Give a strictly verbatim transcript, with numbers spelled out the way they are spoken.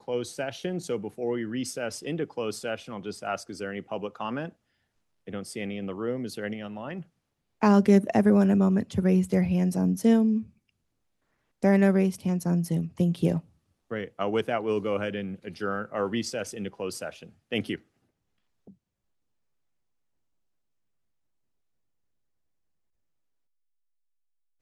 closed session. So before we recess into closed session, I'll just ask, is there any public comment? I don't see any in the room. Is there any online? I'll give everyone a moment to raise their hands on Zoom. There are no raised hands on Zoom. Thank you. Great. Uh, with that, we'll go ahead and adjourn or recess into closed session. Thank you.